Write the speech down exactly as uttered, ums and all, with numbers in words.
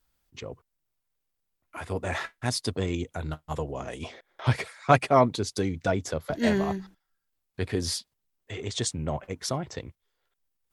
job. I thought there has to be another way. I, I can't just do data forever mm. because it's just not exciting.